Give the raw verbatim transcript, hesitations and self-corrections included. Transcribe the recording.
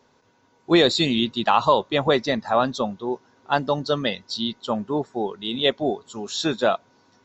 威尔逊于抵达后便会见台湾总督安东贞美及总督府林业部主事者